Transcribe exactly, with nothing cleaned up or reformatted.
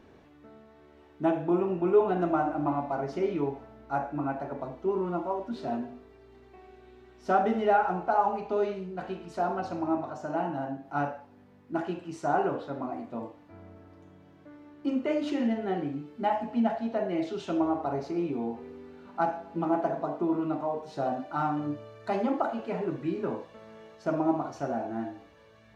Nagbulong-bulungan naman ang mga Pariseyo at mga tagapagturo ng kautusan. Sabi nila ang taong ito'y nakikisama sa mga makasalanan at nakikisalo sa mga ito. Intentionally na ipinakita ni Jesus sa mga Pariseyo at mga tagapagturo ng kautusan ang kanyang pakikihalubilo sa mga makasalanan.